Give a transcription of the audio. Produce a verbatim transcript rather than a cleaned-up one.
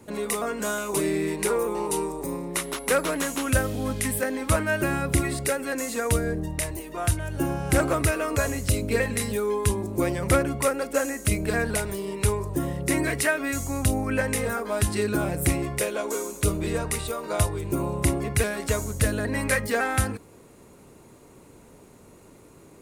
Nibona we no Doko nikula ngutisa nibona la bush kanza nishawe Nibona la Doko mbelonga ni chigeli yo Wanyangari kwa natani tigela mino Ninga chavi kubula ni habachela Zipela we untombia kushonga wino Nipecha kutela ninga janga